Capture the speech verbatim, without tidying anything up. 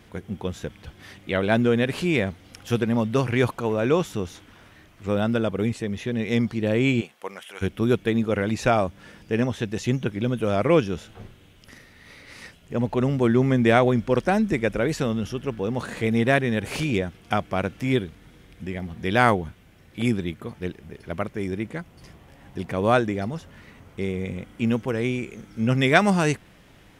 un concepto. Y hablando de energía, nosotros tenemos dos ríos caudalosos rodando en la provincia de Misiones, en Piraí, por nuestros estudios técnicos realizados. Tenemos setecientos kilómetros de arroyos, digamos, con un volumen de agua importante que atraviesa, donde nosotros podemos generar energía a partir, digamos, del agua hídrico, de, de la parte hídrica, del caudal, digamos, eh, y no por ahí. Nos negamos a,